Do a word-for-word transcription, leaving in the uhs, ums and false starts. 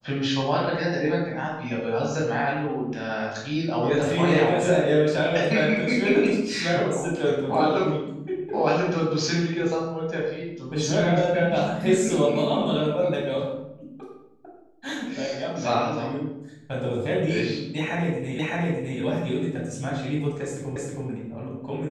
في مش في مره كده تقريبا كان قاعد بي- بيهزر معاه، قال له انت تخين او يا انت تخين يا رفيع. كذا يا مش عارف، انت انت مش فاهم، انت اشمعنى بصيت له انت وقال له بتقول. وقال له انت بتبص لي ليه كده ساعه ما قلت يا فيل، انت بتبص لي اشمعنى قال لك ليه؟ انا هخس والله، اه ما انا بقول لك اهو. لا جامده صح جامده صح. جدا. فانت متخيل دي ايش. دي حاجه دينيه، دي حاجه دينيه. واحد يقول لي انت بتسمعش ليه بودكاست كوميدي؟ اقول له كوميدي